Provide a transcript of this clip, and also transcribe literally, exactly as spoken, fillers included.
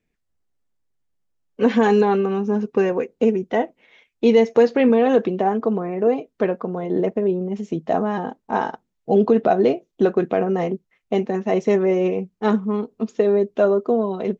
Ajá, no, no, no, no se puede we- evitar. Y después primero lo pintaban como héroe, pero como el F B I necesitaba a un culpable, lo culparon a él. Entonces ahí se ve, ajá, se ve todo como el